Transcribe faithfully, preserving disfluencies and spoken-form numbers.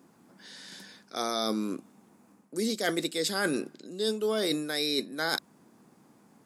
วิธีการ mitigation เนื่องด้วยในณ